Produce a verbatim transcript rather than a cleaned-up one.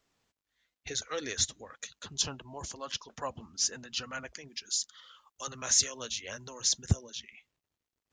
His earliest work concerned morphological problems in the Germanic languages, onomasiology and Norse mythology.